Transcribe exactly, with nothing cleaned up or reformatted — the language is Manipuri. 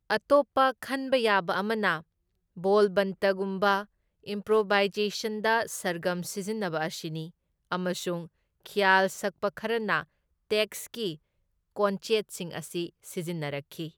ꯑꯇꯣꯞꯄ ꯈꯟꯕ ꯌꯥꯕ ꯑꯃꯅ ꯕꯣꯜꯕꯟꯇꯒꯨꯝꯕ ꯏꯝꯄ꯭ꯔꯣꯚꯥꯏꯖꯦꯁꯟꯗ ꯁꯔꯒꯝ ꯁꯤꯖꯤꯟꯅꯕ ꯑꯁꯤꯅꯤ, ꯑꯃꯁꯨꯡ ꯈ꯭ꯌꯥꯜ ꯁꯛꯄ ꯈꯔꯅ ꯇꯦꯛꯁꯀꯤ ꯀꯣꯟꯆꯦꯠꯁꯤꯡ ꯑꯁꯤ ꯁꯤꯖꯤꯟꯅꯔꯛꯈꯤ꯫